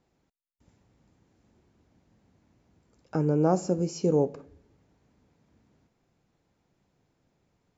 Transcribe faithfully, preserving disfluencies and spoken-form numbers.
ананасовый сироп